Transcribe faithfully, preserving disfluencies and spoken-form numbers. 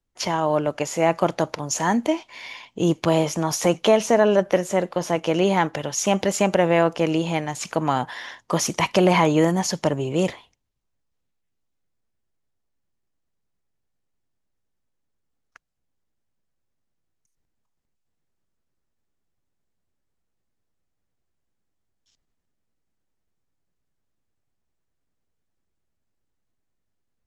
chao, lo que sea cortopunzante. Y pues no sé qué será la tercera cosa que elijan, pero siempre, siempre veo que eligen así como cositas que les ayuden a supervivir.